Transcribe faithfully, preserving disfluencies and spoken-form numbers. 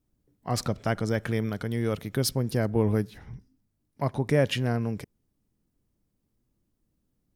azt kapták az Acclaimnek a New York-i központjából, hogy akkor kell csinálnunk